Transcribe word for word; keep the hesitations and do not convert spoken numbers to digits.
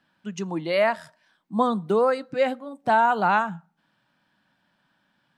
de mulher, mandou ir perguntar lá.